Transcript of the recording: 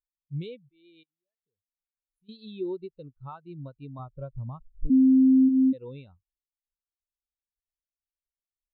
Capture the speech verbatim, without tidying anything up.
में बे एरिया च सीईओ दी तनखाह दी मती मात्रा थमां रोइयां।